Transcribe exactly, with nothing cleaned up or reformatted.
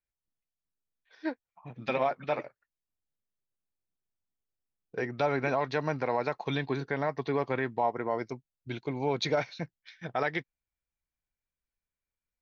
दरवाजा दर, एकदम एकदम। और जब मैं दरवाजा खोलने की कोशिश करने लगा तो तो एक बार, अरे बाप रे बाप, ये तो बिल्कुल वो हो चुका है। हालांकि